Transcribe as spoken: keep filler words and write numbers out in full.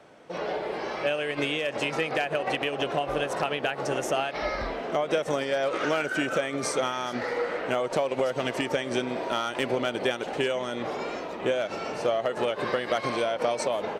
Earlier in the year, do you think that helped you build your confidence coming back into the side? Oh, definitely, yeah. Learned a few things. Um, you know, we're told to work on a few things and uh, implement it down at Peel, and yeah, so hopefully I can bring it back into the A F L side.